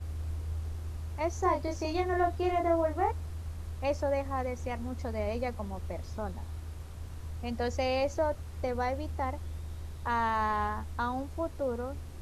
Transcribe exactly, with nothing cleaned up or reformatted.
Exacto, y si ella no lo quiere devolver, eso deja de desear mucho de ella como persona. Entonces eso te va a evitar a, a un futuro